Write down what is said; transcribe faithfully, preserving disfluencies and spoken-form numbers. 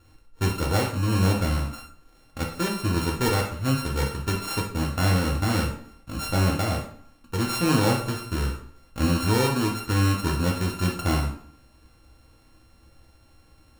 with the white moon opening. At first he was a bit apprehensive as the big ship went higher and higher and swung about, but he soon lost his fear and enjoyed the experience as much as did Tom.